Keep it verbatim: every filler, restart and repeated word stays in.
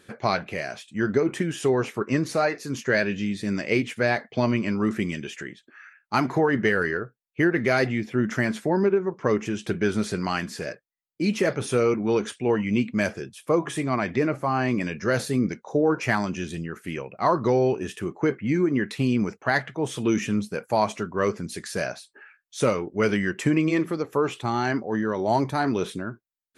Podcast, your go-to source for insights and strategies in the H V A C, plumbing, and roofing industries. I'm Corey Barrier, here to guide you through transformative approaches to business and mindset. Each episode will explore unique methods, focusing on identifying and addressing the core challenges in your field. Our goal is to equip you and your team with practical solutions that foster growth and success. So, whether you're tuning in for the first time or you're a longtime listener,